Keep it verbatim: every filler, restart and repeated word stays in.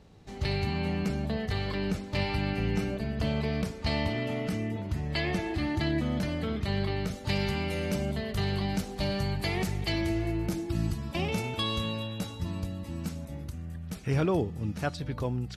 Hey, hallo und herzlich willkommen